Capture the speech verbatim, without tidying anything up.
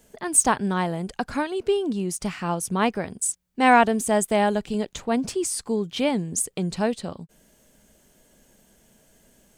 and Staten Island are currently being used to house migrants. Mayor Adams says they are looking at twenty school gyms in total.